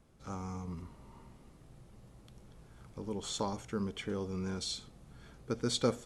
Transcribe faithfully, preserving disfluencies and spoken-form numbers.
um, a little softer material than this, but this stuff